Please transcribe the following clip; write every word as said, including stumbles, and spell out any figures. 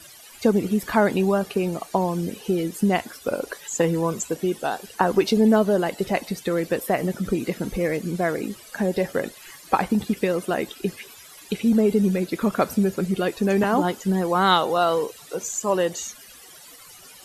told me that he's currently working on his next book. So he wants the feedback. Uh, which is another like detective story, but set in a completely different period and very kind of different. But I think he feels like if if he made any major cock-ups in this one, he'd like to know now. I'd like to know. Wow, well, a solid